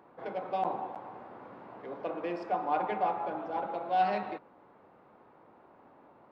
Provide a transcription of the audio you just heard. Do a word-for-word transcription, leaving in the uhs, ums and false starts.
करता हूं कि उत्तर प्रदेश का मार्केट आपका इंतजार कर रहा है कि